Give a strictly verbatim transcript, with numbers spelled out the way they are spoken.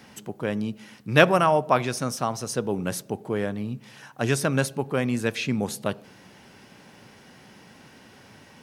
spokojení, nebo naopak, že jsem sám se sebou nespokojený a že jsem nespokojený ze vším ostatním.